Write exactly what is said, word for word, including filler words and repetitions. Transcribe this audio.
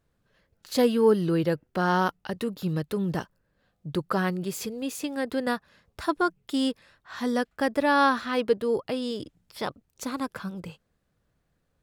ꯆꯌꯣꯜ ꯂꯣꯏꯔꯛꯄ ꯑꯗꯨꯒꯤ ꯃꯇꯨꯡꯗ ꯗꯨꯀꯥꯟꯒꯤ ꯁꯤꯟꯃꯤꯁꯤꯡ ꯑꯗꯨꯅ ꯊꯕꯛꯀꯤ ꯍꯜꯂꯛꯀꯗ꯭ꯔꯥ ꯍꯥꯏꯕꯗꯨ ꯑꯩ ꯆꯞ ꯆꯥꯅ ꯈꯪꯗꯦ꯫